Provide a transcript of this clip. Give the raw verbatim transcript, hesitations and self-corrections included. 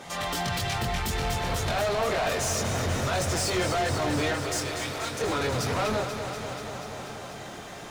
Hello guys, nice to see you back on the embassy. My name is Ivana.